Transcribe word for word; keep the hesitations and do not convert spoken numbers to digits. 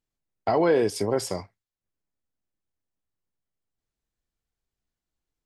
Ah ouais, c'est vrai ça.